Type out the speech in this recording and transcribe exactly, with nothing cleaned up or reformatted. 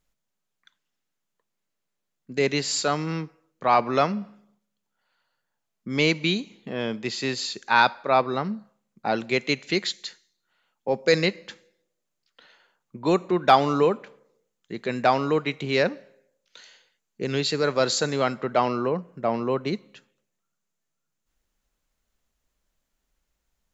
There is some problem. Maybe uh, this is app problem. I'll get it fixed. Open it. Go to download. You can download it here. In whichever version you want to download, download it.